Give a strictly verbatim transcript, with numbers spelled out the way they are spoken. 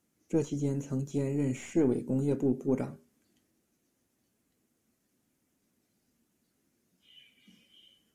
这期间曾兼任市委工业部部长。